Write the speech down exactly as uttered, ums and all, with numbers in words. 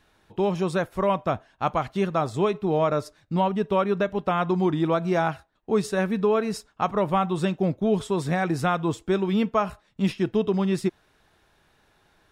doutor José Frota, a partir das oito horas, no auditório Deputado Murilo Aguiar. Os servidores, aprovados em concursos realizados pelo INPAR, Instituto Municipal